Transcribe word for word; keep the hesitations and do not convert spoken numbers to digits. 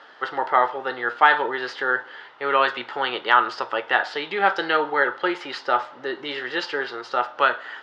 was more powerful than your five volt resistor, it would always be pulling it down and stuff like that. So you do have to know where to place these stuff, th these resistors and stuff. But